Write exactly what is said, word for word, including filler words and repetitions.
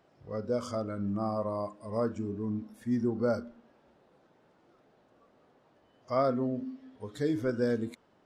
ودخل النار رجل في ذباب. قالوا: وكيف ذلك؟